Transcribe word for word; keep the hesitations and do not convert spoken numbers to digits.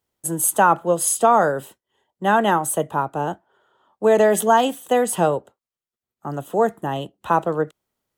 and stop, we'll starve. Now, now, said Papa. Where there's life, there's hope. On the fourth night, Papa repeated,